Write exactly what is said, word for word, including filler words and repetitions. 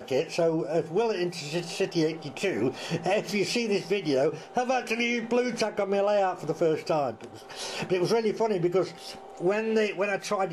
So, uh, Will into City eighty-two, if you see this video, I've actually used Blu Tack on my layout for the first time. But it was really funny because when they when I tried